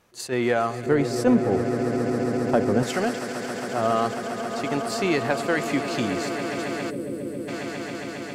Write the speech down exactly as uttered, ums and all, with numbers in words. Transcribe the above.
It's a uh, very simple type of instrument. Uh, so you can see it has very few keys.